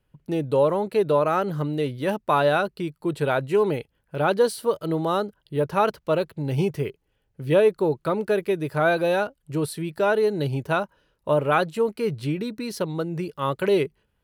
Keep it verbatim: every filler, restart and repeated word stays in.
अपने दौरों के दौरान हमने यह पाया कि कुछ राज्यों में राजस्व अनुमान यथार्थपरक नहीं थे, व्यय को कम करके दिखाया गया जो स्वीकार्य नहीं था और राज्यों के जीडीपी संबंधी आंकड़े